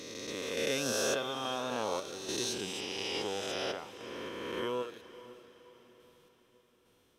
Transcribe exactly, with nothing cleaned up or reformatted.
seven mile an hour. This is